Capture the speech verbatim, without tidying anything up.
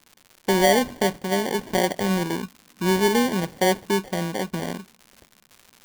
The Rose Festival is held annually, usually in the first weekend of May.